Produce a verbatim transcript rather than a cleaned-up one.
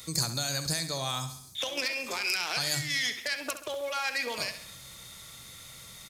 勤啊，有冇聽過啊？宋慶勤啊，係啊，聽得多啦呢個名。